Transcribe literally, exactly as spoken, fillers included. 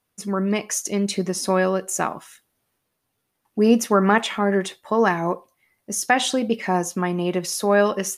were mixed into the soil itself. Weeds were much harder to pull out, especially because my native soil is